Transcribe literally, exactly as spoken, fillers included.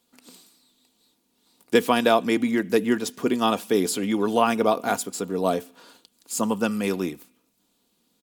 They find out maybe you're, that you're just putting on a face or you were lying about aspects of your life. Some of them may leave.